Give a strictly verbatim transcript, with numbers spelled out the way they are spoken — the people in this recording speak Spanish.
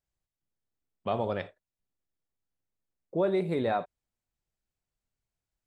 Vamos con esto. ¿Cuál es el, ap-